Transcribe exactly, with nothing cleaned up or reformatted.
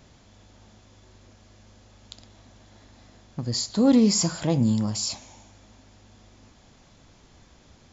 в истории сохранилось